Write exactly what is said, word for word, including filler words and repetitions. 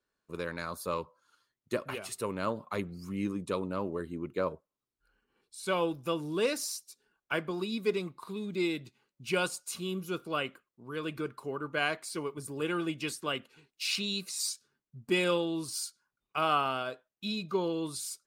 over there now. So I yeah. just don't know. I really don't know where he would go. So the list, I believe it included just teams with like really good quarterbacks. So it was literally just like Chiefs, Bills, uh, Eagles,